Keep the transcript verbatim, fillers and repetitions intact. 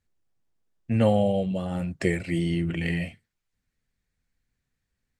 No, man, terrible.